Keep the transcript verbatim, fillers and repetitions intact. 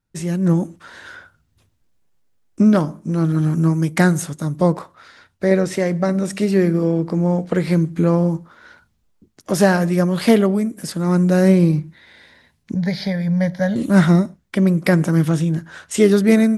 Decía, no, no, no, no, no, no me canso tampoco. Pero sí hay bandas que yo digo, como por ejemplo, o sea, digamos Halloween es una banda de, de heavy metal, ajá, que me encanta, me fascina. Si ellos vienen